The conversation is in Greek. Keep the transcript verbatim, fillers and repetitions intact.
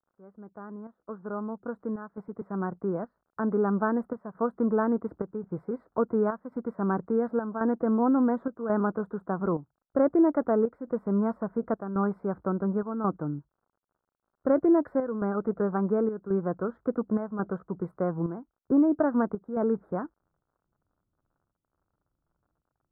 σκιές μετάνοιας ως δρόμο προς την άφεση της αμαρτίας, αντιλαμβάνεστε σαφώς την πλάνη της πεποίθησης ότι η άφεση της αμαρτίας λαμβάνεται μόνο μέσω του αίματος του Σταυρού. Πρέπει να καταλήξετε σε μια σαφή κατανόηση αυτών των γεγονότων. Πρέπει να ξέρουμε ότι το Ευαγγέλιο του Ύδατος και του Πνεύματος που πιστεύουμε είναι η πραγματική αλήθεια,